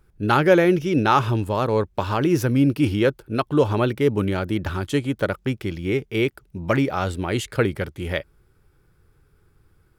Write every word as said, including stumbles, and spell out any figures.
ناگالینڈ کی ناہموار اور پہاڑی زمین کی ہیئت نقل و حمل کے بنیادی ڈھانچے کی ترقی کے لیے ایک بڑی آزمائش کھڑی کرتی ہے۔